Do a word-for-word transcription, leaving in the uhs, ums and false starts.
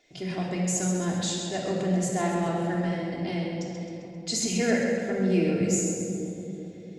You're helping so much to open this dialogue for men, and just to hear it from you is